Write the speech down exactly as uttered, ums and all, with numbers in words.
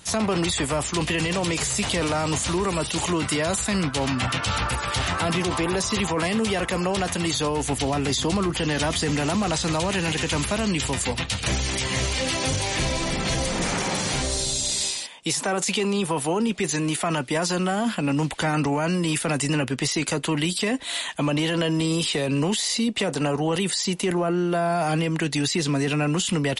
Sambany misy vehivavy filoham-pirenena ao Meksika lano filora matoa Claudia Sheinbaum. Andry Nobel sy Rivolain no hiaraka aminao anatin'izao vaovao alina izao malotra ny arabo izay milalahy manasanao ary nandraka hatramin'ny farany ny vaovao. Isitarantsika ny vaovao ny pejin'ny fanabeazana nanomboka androany ny fanadinana B P C katolika manerana ny nosy mpiadina roa arivo sy telo alina any amin'ireo dioseza manerana nosy no miatra